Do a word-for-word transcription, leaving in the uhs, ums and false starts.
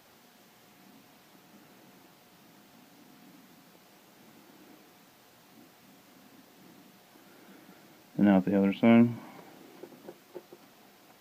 And now the other side.